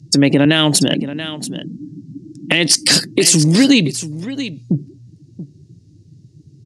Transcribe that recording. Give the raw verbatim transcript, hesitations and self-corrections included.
to make an announcement. Make an announcement. And it's it's really it's really